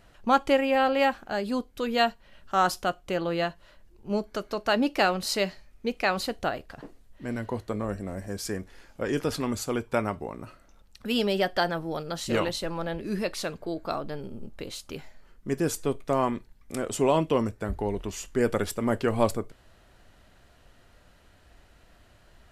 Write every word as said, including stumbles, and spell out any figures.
materiaalia, juttuja, haastatteluja, mutta tota, mikä on se, mikä on se taika? Mennään kohta noihin aiheisiin. Ilta-Sanomissa oli tänä vuonna. Viime ja tänä vuonna se Joo. oli semmoinen yhdeksän kuukauden pesti. Mites tota, sulla on toimittajan koulutus Pietarista, mäkin olen haastattelut.